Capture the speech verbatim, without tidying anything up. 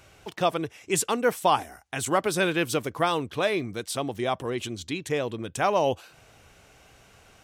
Coven is under fire as representatives of the Crown claim that some of the operations detailed in the tell-all